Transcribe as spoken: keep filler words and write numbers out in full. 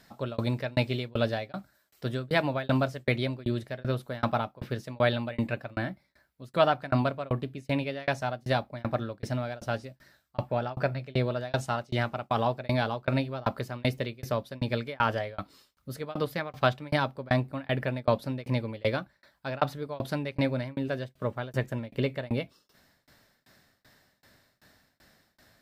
आपको लॉगिन करने के लिए बोला जाएगा। तो जो भी आप मोबाइल नंबर से पेटीएम को यूज़ कर रहे थे उसको यहाँ पर आपको फिर से मोबाइल नंबर इंटर करना है। उसके बाद आपके नंबर पर ओटीपी सेंड किया जाएगा। सारा चीज़ आपको यहाँ पर लोकेशन वगैरह सारा चीज़ आपको अलाउ करने के लिए बोला जाएगा। सारा चीज़ यहाँ पर आप अलाउ करेंगे। अलाउ करने के बाद आपके सामने इस तरीके से ऑप्शन निकल के आ जाएगा। उसके बाद दोस्तों यहाँ पर फर्स्ट में ही आपको बैंक अकाउंट ऐड करने का ऑप्शन देखने को मिलेगा। अगर आप सभी को ऑप्शन देखने को नहीं मिलता, जस्ट प्रोफाइल सेक्शन में क्लिक करेंगे।